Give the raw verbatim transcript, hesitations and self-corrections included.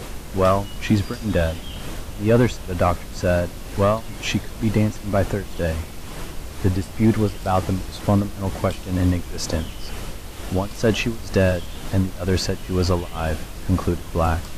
Well, she's brain dead. The other set of doctors said, well, she could be dancing by Thursday. The dispute was about the most fundamental question in existence. One said she was dead, and the other said she was alive, concluded Black.